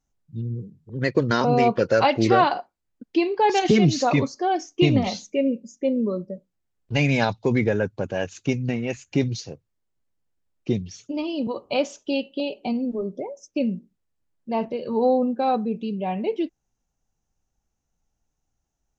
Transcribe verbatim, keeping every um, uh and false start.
हम्म, मेरे को नाम नहीं अ, पता अच्छा, पूरा। किम स्किम कार्दाशियन का, स्किम उसका स्किन है, स्किम्स। स्किन स्किन बोलते हैं। नहीं नहीं, आपको भी गलत पता है, स्किन नहीं है, स्किम्स है। स्किम्स। नहीं, वो एस के के एन बोलते हैं, स्किन। दैट वो उनका ब्यूटी ब्रांड है जो